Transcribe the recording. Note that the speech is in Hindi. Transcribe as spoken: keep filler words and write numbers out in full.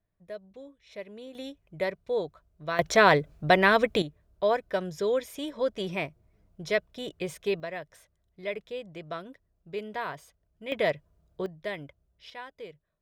दब्बू शर्मीली, डरपोक, वाचाल, बनावटी, और कमज़ोर सी होती हैं, जबकि इसके बरक्स, लड़के दिबंग, बिंदास, निडर, उद्दंड, शातिर